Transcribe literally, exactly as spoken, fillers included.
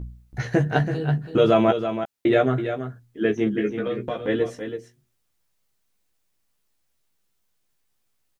Los ama, los ama, y llama, y llama, y les invierte los papeles.